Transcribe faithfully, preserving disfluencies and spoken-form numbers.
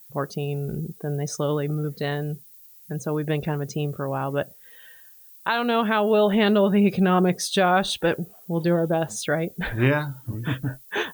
fourteen, and then they slowly moved in. And so we've been kind of a team for a while, but I don't know how we'll handle the economics, Josh, but we'll do our best, right? Yeah.